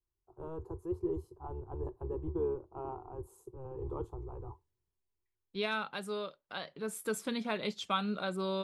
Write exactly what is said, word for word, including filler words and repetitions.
äh, tatsächlich an, an, an der Bibel äh, als äh, in Deutschland leider. Ja, also äh, das, das finde ich halt echt spannend. Also